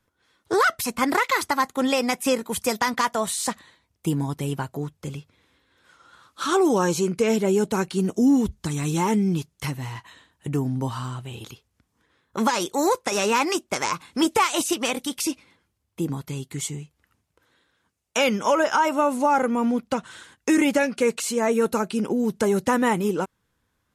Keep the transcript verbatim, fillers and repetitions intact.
Lapsethan rakastavat, kun lennät sirkusteltaan katossa, Timotei vakuutteli. Haluaisin tehdä jotakin uutta ja jännittävää, Dumbo haaveili. Vai uutta ja jännittävää? Mitä esimerkiksi? Timotei kysyi. En ole aivan varma, mutta yritän keksiä jotakin uutta jo tämän illan.